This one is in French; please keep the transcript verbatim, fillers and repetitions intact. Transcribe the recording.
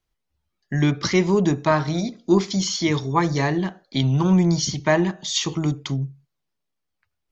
Le prévôt de Paris, officier royal et non municipal sur le tout.